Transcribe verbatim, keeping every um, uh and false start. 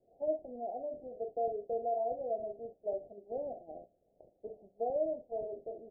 pulsing their energy, but they, they let all your energy flow congruently. It's very important that you